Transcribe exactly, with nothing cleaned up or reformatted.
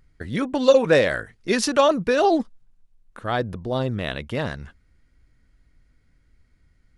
"Are you below there? Is it on Bill?" cried the blind man again.